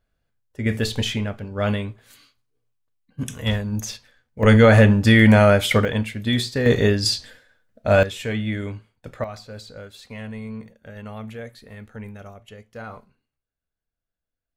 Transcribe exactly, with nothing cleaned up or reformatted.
to get this machine up and running. And what I'll go ahead and do now that I've sort of introduced it is uh, show you the process of scanning an object and printing that object out.